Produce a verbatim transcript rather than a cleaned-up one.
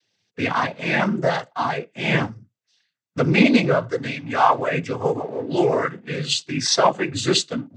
the I am that I am. The meaning of the name Yahweh, Jehovah, or Lord, is the self-existent